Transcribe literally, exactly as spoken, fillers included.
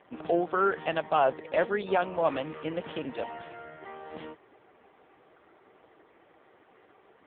over and above every young woman in the kingdom.